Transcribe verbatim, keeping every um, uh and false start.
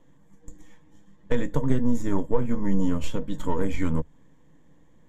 Elle est organisée au Royaume-Uni en chapitres régionaux.